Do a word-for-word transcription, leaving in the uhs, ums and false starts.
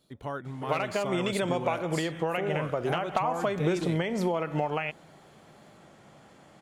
வணக்கம். இன்னைக்கு நம்ம பார்க்கக்கூடிய ப்ராடக்ட் என்னன்னு பார்த்தீங்கன்னா top five best men's wallet மாடலாம்